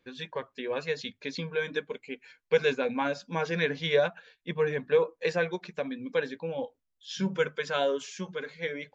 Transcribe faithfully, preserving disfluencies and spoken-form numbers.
psicoactivas y así, que simplemente porque pues les dan más, más energía y por ejemplo es algo que también me parece como súper pesado, súper heavy